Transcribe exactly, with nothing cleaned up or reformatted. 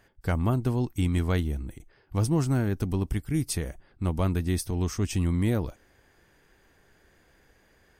Командовал ими военный. Возможно, это было прикрытие, но банда действовала уж очень умело.